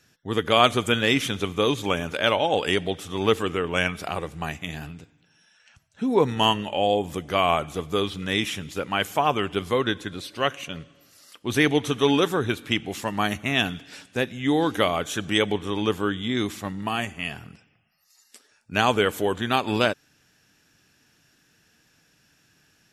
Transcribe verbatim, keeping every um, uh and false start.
Were the gods of the nations of those lands at all able to deliver their lands out of my hand? Who among all the gods of those nations that my father devoted to destruction was able to deliver his people from my hand, that your God should be able to deliver you from my hand? Now, therefore, do not let